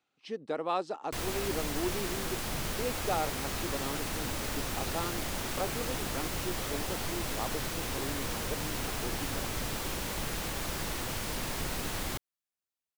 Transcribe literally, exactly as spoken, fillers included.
چھِ دروازٕ اژوُنُے رنگولی ہٕنٛدۍ پیچدار نقشہٕ بناونس منٛز مشکل آسان، پرٛجوُلٕنۍ رنٛگ چھِ صوُرتس سۭتۍ وابستہٕ پھۄلٲنہِ رنٛگن ہٕنٛز عکٲسی کران۔